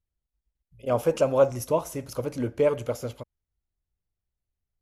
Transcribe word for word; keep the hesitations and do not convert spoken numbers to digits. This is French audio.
Et en fait, la morale de l'histoire, c'est parce qu'en fait, le père du personnage principal,